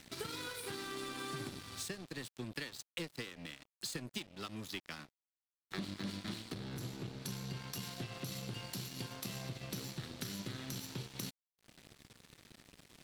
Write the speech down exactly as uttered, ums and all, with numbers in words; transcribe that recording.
cent tres punt tres F M. Sentim la música.